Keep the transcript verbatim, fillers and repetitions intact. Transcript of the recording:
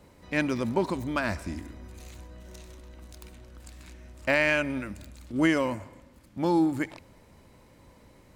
into the book of Matthew. And we'll move